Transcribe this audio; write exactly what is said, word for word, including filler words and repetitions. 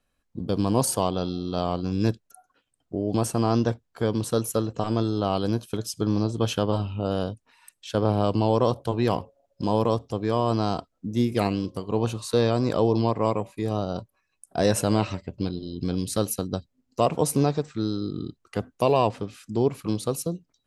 بمنصة على ال... على النت. ومثلا عندك مسلسل اتعمل على نتفليكس بالمناسبة، شبه شبه ما وراء الطبيعة. ما وراء الطبيعة، أنا دي عن تجربة شخصية يعني، أول مرة أعرف فيها آية سماحة كانت من ال- من المسلسل ده. تعرف أصلا إنها كانت في ال... كانت طالعة في في دور في المسلسل.